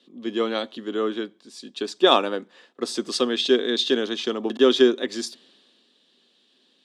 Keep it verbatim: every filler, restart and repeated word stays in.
viděl nějaký video, že ty jsi český, já nevím, prostě to jsem ještě, ještě neřešil, nebo viděl, že existuje